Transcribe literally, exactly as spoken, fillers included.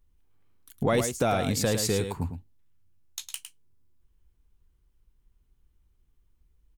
White star inside circle.